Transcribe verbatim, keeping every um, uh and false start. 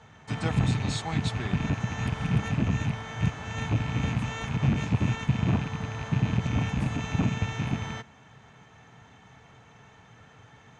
The difference in the swing speed.